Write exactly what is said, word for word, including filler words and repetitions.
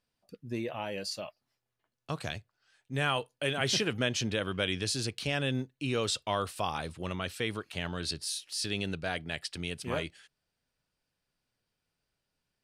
the I S O. Okay. Now, and I should have mentioned to everybody, this is a Canon E O S R five, one of my favorite cameras. It's sitting in the bag next to me. It's yep. my